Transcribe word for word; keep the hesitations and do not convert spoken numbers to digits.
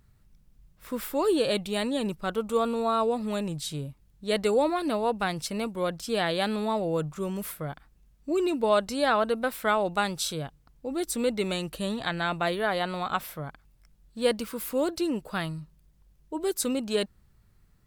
Fufuo yɛ aduane a nipa dodoɔ no a wɔ ho anigye. Yɛde wɔma na wɔ bankye ne brɔde a yɛanoa wɔ waduro mu fra. Wuni brɔde a wɔde bɛfra wɔ bankye a, wobɛtumi de mankan anaa bayerɛ a yɛanoa afra. Yɛde fufuo di nkwan. Wobɛtumi de